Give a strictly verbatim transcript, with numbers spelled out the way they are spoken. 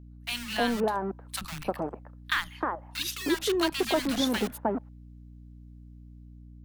England, England cokolwiek. cokolwiek. Ale, Ale jeśli na przykład jedziemy do Hiszpanii,